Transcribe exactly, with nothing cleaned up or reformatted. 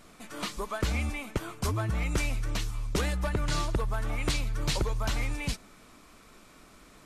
Go panini, go panini. We kwani uno go panini, go panini.